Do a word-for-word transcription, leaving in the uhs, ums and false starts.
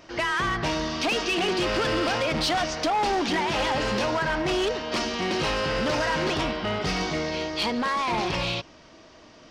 God, hasty, hasty pudding, but it just don't last. Know what I mean? Know what I mean? And my